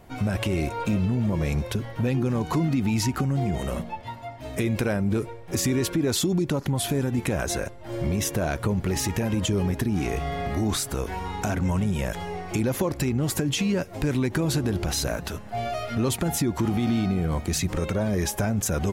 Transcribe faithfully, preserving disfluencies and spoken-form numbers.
ma che in un momento vengono condivisi con ognuno. Entrando si respira subito atmosfera di casa, mista a complessità di geometrie, gusto, armonia e la forte nostalgia per le cose del passato. Lo spazio curvilineo che si protrae stanza dopo